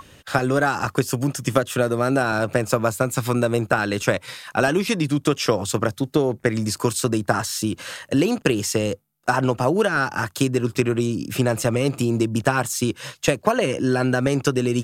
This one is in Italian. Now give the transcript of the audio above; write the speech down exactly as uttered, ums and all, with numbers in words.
Allora a questo punto ti faccio una domanda penso abbastanza fondamentale, cioè alla luce di tutto ciò, soprattutto per il discorso dei tassi, le imprese hanno paura a chiedere ulteriori finanziamenti, indebitarsi? Cioè qual è l'andamento delle